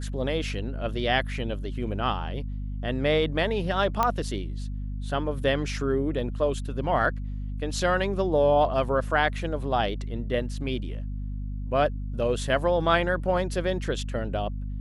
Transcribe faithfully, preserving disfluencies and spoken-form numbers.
explanation of the action of the human eye and made many hypotheses, some of them shrewd and close to the mark, concerning the law of refraction of light in dense media. But though several minor points of interest turned up,